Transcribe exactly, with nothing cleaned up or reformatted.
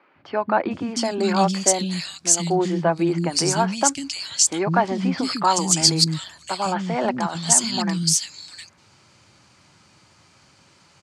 Joka ikisen lihaksen, meillä on kuusisataaviisikymmentä lihasta, ja jokaisen sisuskaluun, eli tavallaan selkä on semmoinen